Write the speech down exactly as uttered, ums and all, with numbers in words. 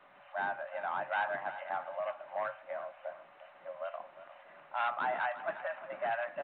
rather, you know, I'd rather have you have a little bit more skills than too little. Um, I, I put this together.